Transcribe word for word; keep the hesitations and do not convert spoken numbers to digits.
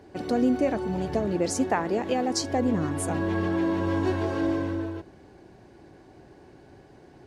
all'intera comunità universitaria e alla cittadinanza.